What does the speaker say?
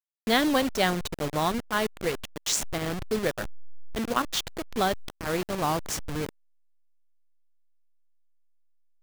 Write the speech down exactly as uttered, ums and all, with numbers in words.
Nan went down to the long high bridge which spanned the river, and watched the flood carry the logs through.